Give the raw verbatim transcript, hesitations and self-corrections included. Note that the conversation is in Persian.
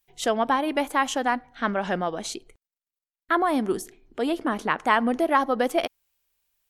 شما برای بهتر شدن همراه ما باشید. اما امروز با یک مطلب در مورد روابط